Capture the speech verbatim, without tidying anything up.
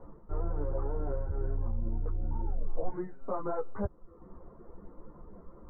Only son that